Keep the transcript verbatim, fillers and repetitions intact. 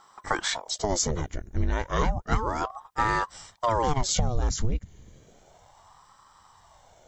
Still isn't that I mean, I, I, I, I, I ran a show last week.